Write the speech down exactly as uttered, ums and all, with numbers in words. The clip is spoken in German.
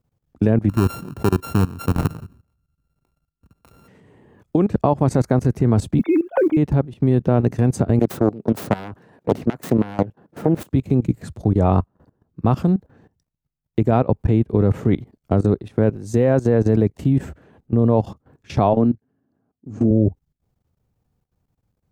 lernt Videos produzieren und so weiter. Und auch was das ganze Thema Speaking geht, habe ich mir da eine Grenze eingezogen. Und zwar werde ich maximal fünf Speaking-Gigs pro Jahr machen, egal ob paid oder free. Also ich werde sehr, sehr selektiv nur noch schauen, wo